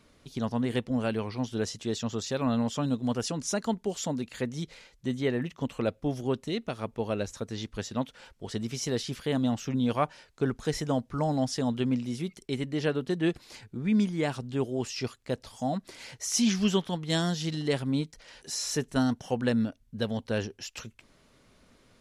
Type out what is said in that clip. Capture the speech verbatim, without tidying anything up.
qu'il entendait répondre à l'urgence de la situation sociale en annonçant une augmentation de cinquante pour cent des crédits dédiés à la lutte contre la pauvreté par rapport à la stratégie précédente. Bon, c'est difficile à chiffrer, mais on soulignera que le précédent plan lancé en deux mille dix-huit était déjà doté de huit milliards d'euros sur quatre ans. Si je vous entends bien, Gilles Lhermitte, c'est un problème davantage structurel.